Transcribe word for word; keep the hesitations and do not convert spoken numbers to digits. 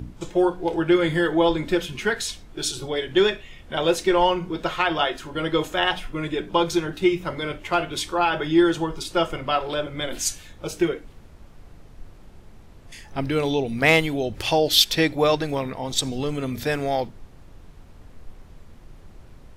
Support what we're doing here at Welding Tips and Tricks. This is the way to do it. Now let's get on with the highlights. We're going to go fast. We're going to get bugs in our teeth. I'm going to try to describe a year's worth of stuff in about eleven minutes. Let's do it. I'm doing a little manual pulse TIG welding on, on some aluminum thin wall